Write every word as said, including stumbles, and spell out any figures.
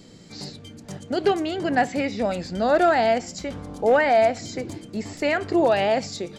No domingo, nas regiões Noroeste, Oeste e Centro-Oeste,